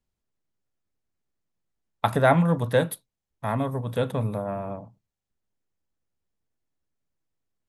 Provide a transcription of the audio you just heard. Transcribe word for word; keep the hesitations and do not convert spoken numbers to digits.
أكيد عامل روبوتات. عامل روبوتات ولا؟